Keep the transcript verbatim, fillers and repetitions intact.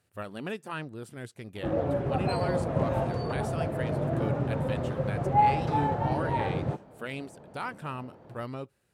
For a limited time, listeners can get twenty dollars off their best-selling frames with code ADVENTURE. That's A U R A frames dot com, promo